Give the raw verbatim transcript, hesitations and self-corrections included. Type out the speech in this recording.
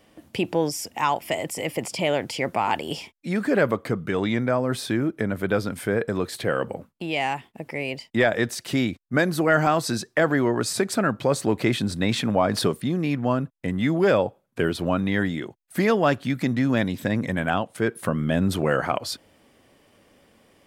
people's outfits if it's tailored to your body. You could have a kabillion dollar suit, and if it doesn't fit, it looks terrible. Yeah, agreed. Yeah, it's key. Men's Wearhouse is everywhere with six hundred plus locations nationwide, so if you need one, and you will, there's one near you. Feel like you can do anything in an outfit from Men's Wearhouse.